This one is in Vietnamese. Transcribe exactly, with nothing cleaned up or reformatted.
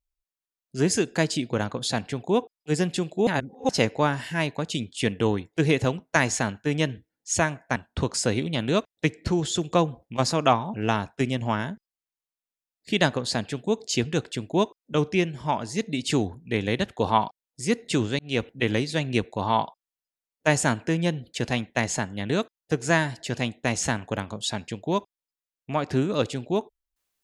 Dưới sự cai trị của Đảng Cộng sản Trung Quốc, người dân Trung Quốc trải qua hai quá trình chuyển đổi từ hệ thống tài sản tư nhân sang tài thuộc sở hữu nhà nước, tịch thu sung công và sau đó là tư nhân hóa. Khi Đảng Cộng sản Trung Quốc chiếm được Trung Quốc, đầu tiên họ giết địa chủ để lấy đất của họ, giết chủ doanh nghiệp để lấy doanh nghiệp của họ. Tài sản tư nhân trở thành tài sản nhà nước, thực ra trở thành tài sản của Đảng Cộng sản Trung Quốc. Mọi thứ ở Trung Quốc